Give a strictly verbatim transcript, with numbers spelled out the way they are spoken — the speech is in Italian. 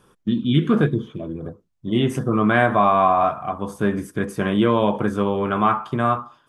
Lì lì potete scegliere. Lì secondo me va a vostra discrezione. Io ho preso una macchina